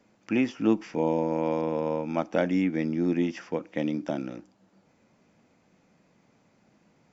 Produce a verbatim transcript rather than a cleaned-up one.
please look for Matilde when you reach Fort Canning Tunnel